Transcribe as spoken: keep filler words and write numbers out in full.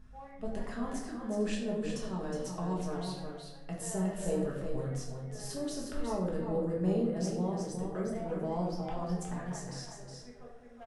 But the constant motion of the tides offers, at some favored points, a source of power that will remain as long as the Earth revolves upon its axis.